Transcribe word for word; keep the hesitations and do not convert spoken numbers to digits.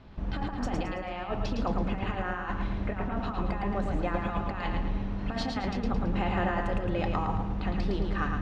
ถ้าตามสัญญาแล้วทีมของคุณแพรธารารับมาพร้อมกันหมดสัญญาพร้อมกันเพราะฉะนั้นทีมของคุณแพรธาราจะโดนเลย์ออฟทั้งทีมค่ะ